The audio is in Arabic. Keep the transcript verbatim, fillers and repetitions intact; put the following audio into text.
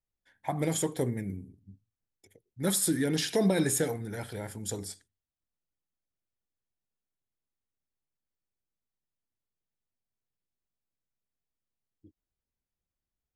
حب نفسه اكتر من نفس، يعني الشيطان بقى اللي ساقه من الاخر يعني في المسلسل.